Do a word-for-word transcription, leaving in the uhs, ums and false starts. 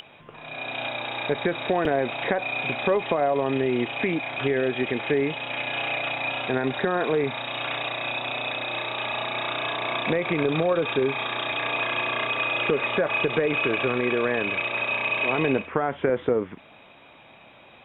At this point, I've cut the profile on the feet here, as you can see, and I'm currently making the mortises to accept the bases on either end. Well, I'm in the process of